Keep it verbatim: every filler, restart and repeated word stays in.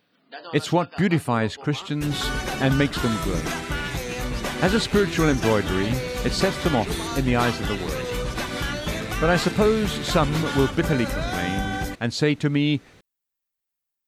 It's what beautifies Christians and makes them good. As a spiritual embroidery, it sets them off in the eyes of the world. But I suppose some will bitterly complain and say to me,